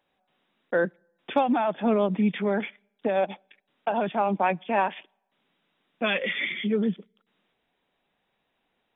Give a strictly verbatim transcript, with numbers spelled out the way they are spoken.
or twelve mile total detour to a hotel in Flagstaff. But it was